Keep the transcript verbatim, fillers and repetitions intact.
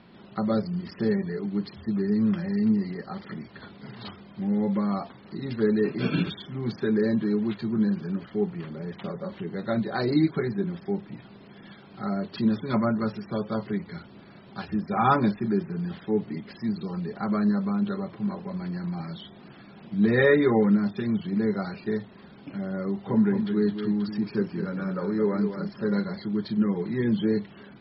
abazimisele ukuthi sibe ingxenye yeAfrika ngoba ivele isiluse lento yokuthi kunezenophobia la eSouth Africa kanti ayikho izenophobia. Uh, thina singabantu base South Africa asizange sibe xenophobic sizonde abanye abantu abaphuma kwamanye amazwe. Le yona sengizwile kahle uh, ucomrade wethu Sihle Zikalala uye wangichazela kahle ukuthi no yenziwe